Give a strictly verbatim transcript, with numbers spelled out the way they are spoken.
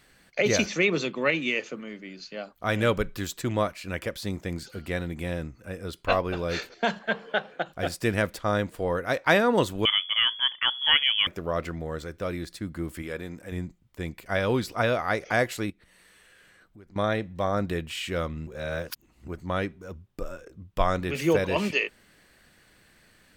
eighty-three yeah. was a great year for movies, yeah. I know, but there's too much, and I kept seeing things again and again. It was probably like, I just didn't have time for it. I, I almost would like the Roger Moores. I thought he was too goofy. I didn't I didn't think, I always, I, I, I actually, with my bondage, um, uh, with my uh, bondage with your fetish. Bondage.